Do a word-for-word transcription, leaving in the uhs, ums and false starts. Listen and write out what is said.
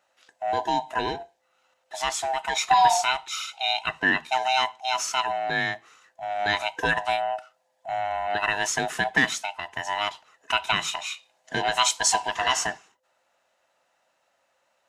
uma GoPro, pusesse naqueles capacetes e epá, aquilo ia, ia ser uma, uma recording, uma gravação fantástica, estás a ver? O que é que achas? Alguma vez passou pela cabeça?